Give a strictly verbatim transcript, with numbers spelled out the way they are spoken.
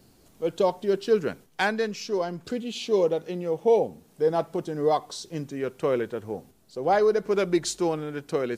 Well, talk to your children and ensure, I'm pretty sure that in your home, they're not putting rocks into your toilet at home. So why would they put a big stone in the toilet